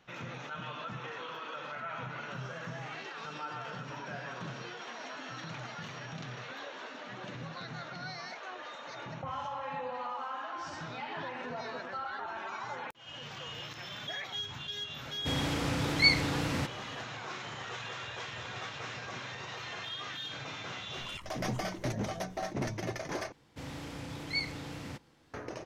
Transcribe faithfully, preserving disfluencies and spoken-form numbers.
ನಮ್ಮ ಭಕ್ತಿ ತೋರುವಂಥ ಪ್ರಣಾಮಗಳನ್ನು ನಮ್ಮ ಮಾತನ್ನು ಮುಕ್ತಾಯ